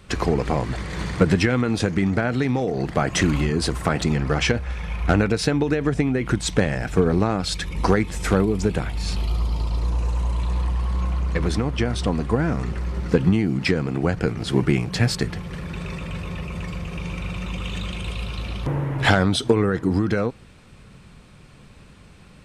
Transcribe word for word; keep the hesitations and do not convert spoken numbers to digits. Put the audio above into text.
to call upon. But the Germans had been badly mauled by two years of fighting in Russia and had assembled everything they could spare for a last great throw of the dice. It was not just on the ground that new German weapons were being tested. Hans Ulrich Rudel